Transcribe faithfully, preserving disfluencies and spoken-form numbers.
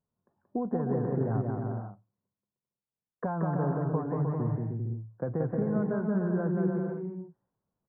ούτε δεξιά. Κάνοντας λοιπόν έτσι, κατευθύνοντας δηλαδή